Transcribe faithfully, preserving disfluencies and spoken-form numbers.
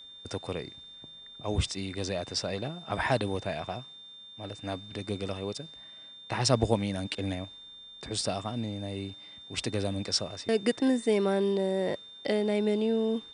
ተኮረይ አውሽጢ ገዛያ ተሳኢላ አብ ሓደ ቦታ ያኻ ማለት ናብ ደገ ገለ ኸይወፀ ተሓሳብ ኾሚና አንቀልናዮ ትሕስታ አኻ ናይ ውሽጢ ገዛ መንቀሳቀሲ ግጥም ዜማን ናይ መንዩ